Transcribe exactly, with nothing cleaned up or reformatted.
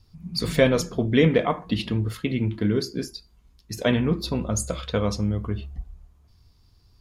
Sofern das Problem der Abdichtung befriedigend gelöst ist, ist eine Nutzung als Dachterrasse möglich.